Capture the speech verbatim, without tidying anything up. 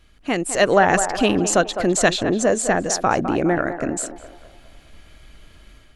Hence, at last came such concessions as satisfied the Americans.